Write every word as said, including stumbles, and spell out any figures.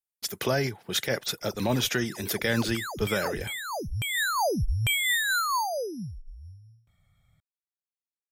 The play was kept at the monastery in Tegernsee, Bavaria.